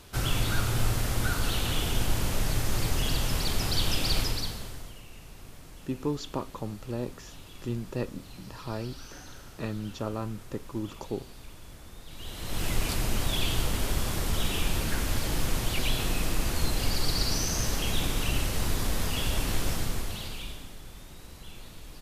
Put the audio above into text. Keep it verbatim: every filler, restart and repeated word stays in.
People's Park Complex, CleanTech Height and Jalan Tekukor.